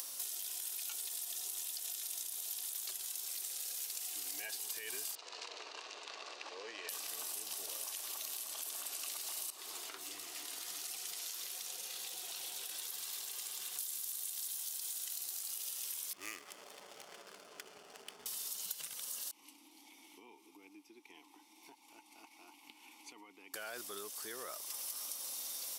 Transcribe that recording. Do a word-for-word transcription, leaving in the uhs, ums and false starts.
Do the mashed potatoes. Oh yeah, good boy. Mm. Oh, look right into the camera. Sorry about that, guys, but it'll clear up.